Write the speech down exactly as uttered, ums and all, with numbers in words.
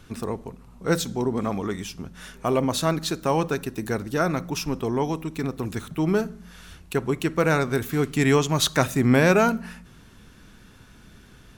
ανθρώπων. Έτσι μπορούμε να ομολογήσουμε. Αλλά μας άνοιξε τα ότα και την καρδιά να ακούσουμε το λόγο του και να τον δεχτούμε. Και από εκεί και πέρα, αδερφοί, ο Κύριος μας καθημέραν